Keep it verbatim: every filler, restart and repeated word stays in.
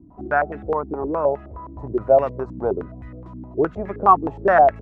back and forth in a row to develop this rhythm. Once you've accomplished that,